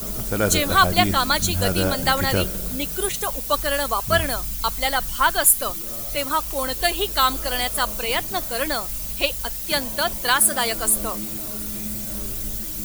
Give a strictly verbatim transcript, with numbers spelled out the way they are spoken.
जेव्हा आपल्या कामाची गती मंदावणारी निकृष्ट उपकरणं वापरणं आपल्याला भाग असतं तेव्हा कोणतंही काम करण्याचा प्रयत्न करणं हे अत्यंत त्रासदायक असतं.